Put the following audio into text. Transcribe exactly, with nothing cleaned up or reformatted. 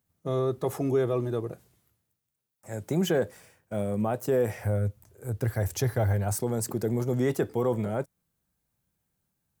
to funguje veľmi dobre. Tým, že máte trh aj v Čechách, aj na Slovensku, tak možno viete porovnať